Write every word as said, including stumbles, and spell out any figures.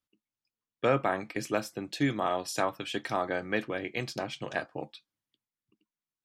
Burbank is less than two miles south of Chicago Midway International Airport.